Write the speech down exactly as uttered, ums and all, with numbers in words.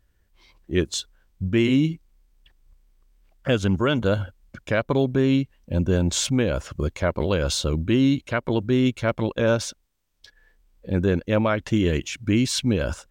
It's B, as in Brenda, capital B, and then Smith with a capital S. So B, capital B, capital S, and then M I T H, B Smith.